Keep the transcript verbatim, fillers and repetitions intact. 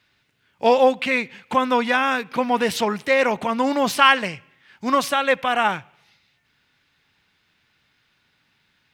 O, o que cuando ya como de soltero, cuando uno sale, uno sale para